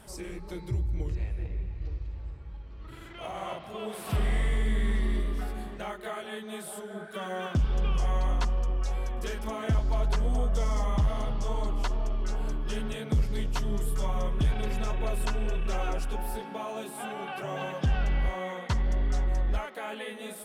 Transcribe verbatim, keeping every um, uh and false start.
Все это, друг мой. Опустись на колени, сука. а, Где твоя подруга? Ночь. Мне не нужны чувства, мне нужна посуда, чтоб сыпалась утром. а, На колени,